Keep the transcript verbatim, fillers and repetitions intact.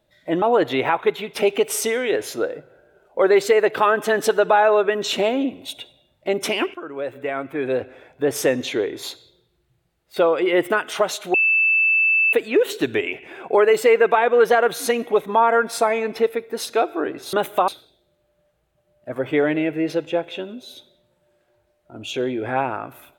Entomology, how could you take it seriously? Or they say the contents of the Bible have been changed and tampered with down through the, the centuries. So it's not trustworthy if it used to be. Or they say the Bible is out of sync with modern scientific discoveries. Ever hear any of these objections? I'm sure you have.